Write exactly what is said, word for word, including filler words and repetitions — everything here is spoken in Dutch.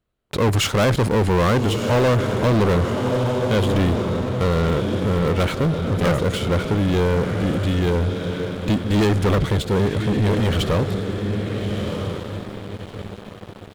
overschrijft of override, dus alle andere S drie uh, uh, rechten, ja. access rechten die, uh, die, die, uh, die, die je eventueel hebt ingesteld.